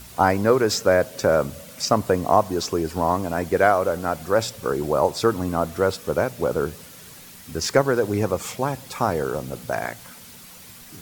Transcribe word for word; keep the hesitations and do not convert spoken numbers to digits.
I notice that uh, something obviously is wrong, and I get out. I'm not dressed very well, certainly not dressed for that weather. Discover that we have a flat tire on the back.